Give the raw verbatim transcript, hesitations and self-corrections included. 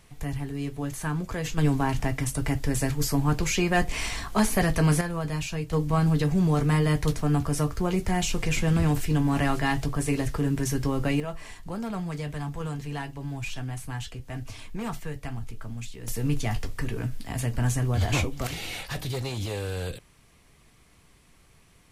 terhelő év volt számukra, és nagyon várták ezt a kétezer-huszonhatos évet. Azt szeretem az előadásaitokban, hogy a humor mellett ott vannak az aktualitások, és olyan nagyon finoman reagáltok az élet különböző dolgaira. Gondolom, hogy ebben a bolond világban most sem lesz másképpen. Mi a fő tematika most, Győző? Mit jártok körül ezekben az előadásokban? Hát ugye négy...